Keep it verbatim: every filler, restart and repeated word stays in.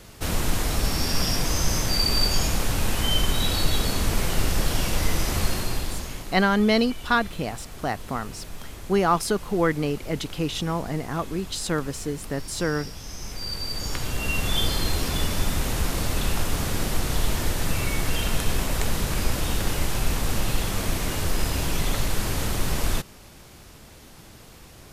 and on many podcast platforms. We also coordinate educational and outreach services that serve